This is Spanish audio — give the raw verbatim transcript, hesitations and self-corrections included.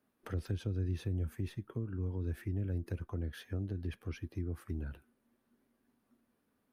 Proceso de diseño físico luego define la interconexión del dispositivo final.